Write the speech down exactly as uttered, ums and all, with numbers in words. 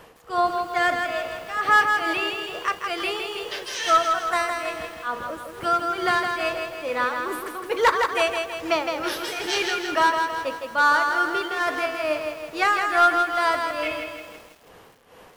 उसको बता दे कहाँ अकली अकली उसको बता दे अब उसको मिला दे तेरा उसको मिला दे मैं उससे मिलूंगा एक बार मिला दे यारों मिला दे।